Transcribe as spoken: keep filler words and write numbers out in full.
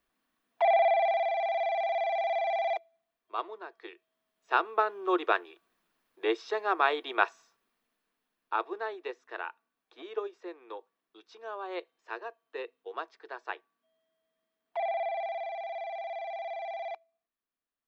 まもなくさんばん乗り場に列車が参ります。危ないですから黄色い線の内側へ下がってお待ちください。